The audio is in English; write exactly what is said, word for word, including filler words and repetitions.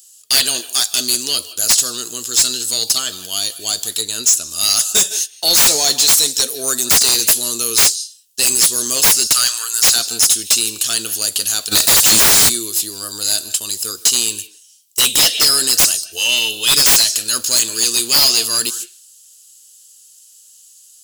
I don't, I, I mean, look, best tournament win percentage of all time. Why why pick against them? Uh, also, I just think that Oregon State, it's one of those things where most of the time when this happens to a team, kind of like it happened to F A U, if you remember that in twenty thirteen, they get there and it's like, whoa, wait a second, they're playing really well. They've already